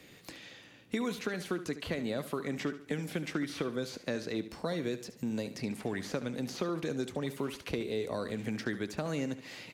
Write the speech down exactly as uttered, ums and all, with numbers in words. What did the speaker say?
He was transferred to Kenya for infantry service as a private in nineteen forty-seven and served in the twenty-first K A R Infantry Battalion